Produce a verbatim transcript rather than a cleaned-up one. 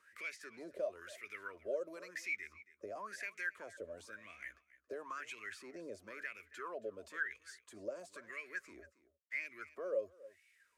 Requested new colors for their award-winning seating. They always have their customers in mind. Their modular seating is made out of durable materials to last and grow with you. And with Burrow,